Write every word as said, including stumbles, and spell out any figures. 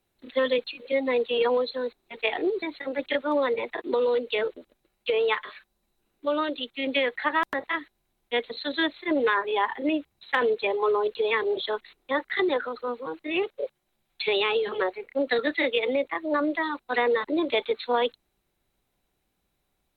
Rồi chuyện chuyện này chỉ ông sao sẽ để sang cái chỗ vô này ta một lần chuyện chuyện ya một lần thì chuyện được khác khác ta để cho số số xem nào ya này xem chuyện một lần chuyện ya mình说要看那个个个的chuyện ya有嘛的跟这个这个呢他俺们家后来呢那个的错